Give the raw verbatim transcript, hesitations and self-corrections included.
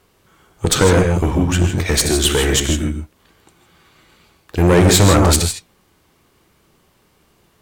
og træer og huse kastede svage skygge. Den var ikke som andre